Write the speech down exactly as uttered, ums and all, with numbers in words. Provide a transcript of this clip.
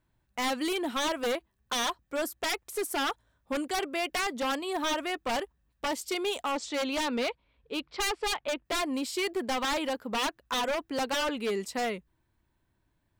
Evelyn Harvey आ प्रोस्पेक्ट्ससँ हुनकर बेटा जॉनी हार्वे पर पश्चिमी ऑस्ट्रेलियामे इच्छासँ एकटा निषिद्ध दवाइ रखबाक आरोप लगाओल गेल छै।